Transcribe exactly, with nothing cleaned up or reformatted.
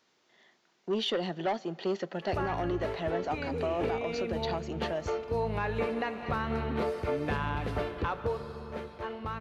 We should have laws in place to protect not only the parents or couple, but also the child's interests.